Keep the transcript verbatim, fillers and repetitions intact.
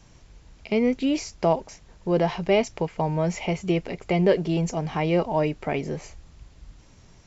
energy stocks were the best performers as they extended gains on higher oil prices